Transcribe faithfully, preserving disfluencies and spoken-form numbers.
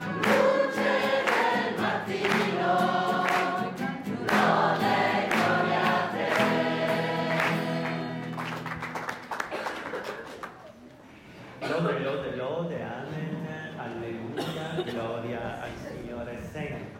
Lode, lode, lode, amen, alleluia, gloria al Signore sempre.